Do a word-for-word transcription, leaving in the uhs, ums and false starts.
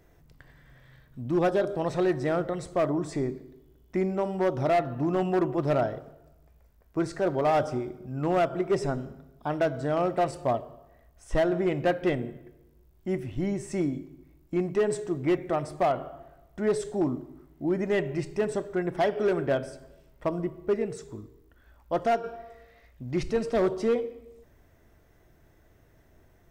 দু হাজার পনেরো সালের জেনারেল ট্রান্সফার রুলসের তিন নম্বর ধারার দু নম্বর উপধারায় পরিষ্কার বলা আছে, no application under general transfer shall be entertain if he she intends to get transferred to a school within a distance of twenty-five kilometers from the present school। অর্থাৎ ডিস্টেন্সটা হচ্ছে